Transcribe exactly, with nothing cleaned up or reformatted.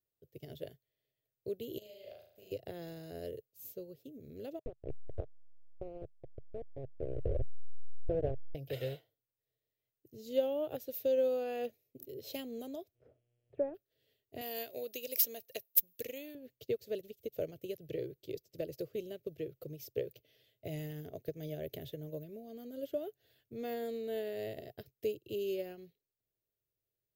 lite kanske. Och det är, det är så himla vanligt. Tänker du? Ja, alltså för att känna något, tror jag. Eh, och det är liksom ett, ett bruk, det är också väldigt viktigt för dem att det är ett bruk, just det är väldigt stor skillnad på bruk och missbruk. Eh, och att man gör det kanske någon gång i månaden eller så. Men eh, att det är